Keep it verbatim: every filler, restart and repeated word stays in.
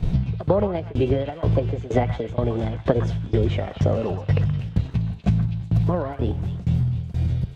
A boating knife would be good. I don't think this is actually a boating knife, but it's really sharp, so it'll work. Alrighty.